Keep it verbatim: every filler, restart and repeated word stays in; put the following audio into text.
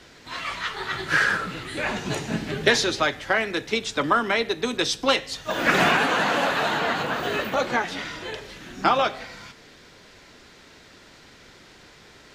This is like trying to teach the mermaid to do the splits. Oh, gosh. Now, look.